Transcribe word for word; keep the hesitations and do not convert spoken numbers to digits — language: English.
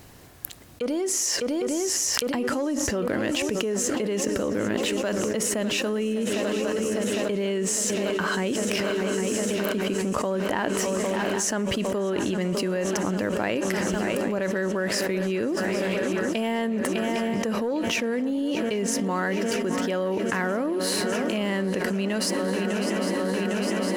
It is, it is, it is, it I call it pilgrimage because it is a pilgrimage, but essentially it is a hike, if you can call it that. Some people even do it on their bike, whatever works for you. And, and the whole journey is marked with yellow arrows, and the Camino